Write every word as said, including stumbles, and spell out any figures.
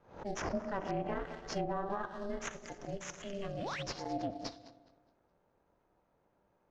Esta carrera llevaba una cicatriz en la mejilla derecha.